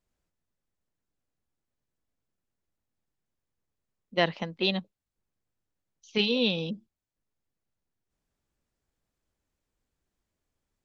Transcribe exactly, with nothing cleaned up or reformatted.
de Argentina. Sí,